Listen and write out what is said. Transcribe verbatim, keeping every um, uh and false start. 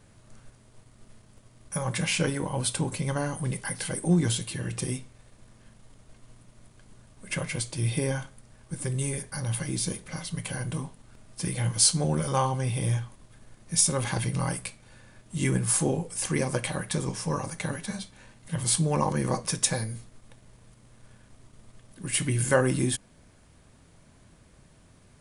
And I'll just show you what I was talking about when you activate all your security, which I'll just do here with the new anaphasic plasma candle. So you can have a small little army here, instead of having like you and four, three other characters or four other characters. You can have a small army of up to ten, which will be very useful.